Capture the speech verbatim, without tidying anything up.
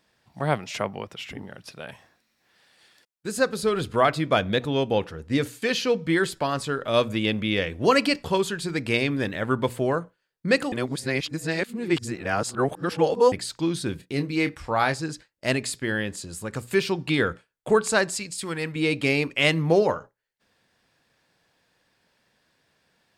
We're having trouble with the StreamYard today. This episode is brought to you by Michelob Ultra, the official beer sponsor of the N B A. Want to get closer to the game than ever before? Michelob exclusive N B A prizes and experiences like official gear, courtside seats to an N B A game, and more.